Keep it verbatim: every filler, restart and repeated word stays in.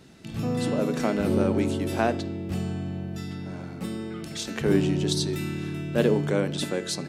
So whatever kind of uh, week you've had, uh, I just encourage you just to let it all go and just focus on